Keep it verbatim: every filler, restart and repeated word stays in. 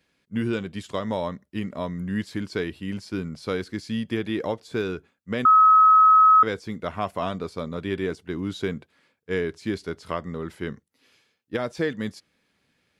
nyhederne de strømmer om, ind om nye tiltag hele tiden. Så jeg skal sige, det her det er optaget mandag, hver ting, der har forandret sig, når det her det altså bliver udsendt øh, tirsdag tretten nul fem. Jeg har talt med en